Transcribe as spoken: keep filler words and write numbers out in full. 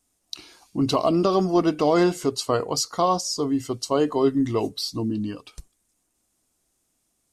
Unter anderem wurde Doyle für zwei Oscars sowie für zwei Golden Globes nominiert.